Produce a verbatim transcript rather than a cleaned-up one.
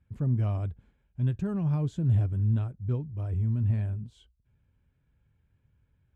from God, an eternal house in heaven not built by human hands.